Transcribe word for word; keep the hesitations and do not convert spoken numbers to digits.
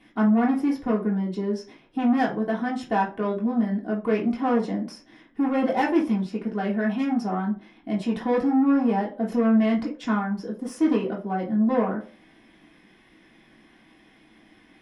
On one of these pilgrimages he met with a hunchbacked old woman of great intelligence, who read everything she could lay her hands on, and she told him more yet of the romantic charms of the city of light and lore.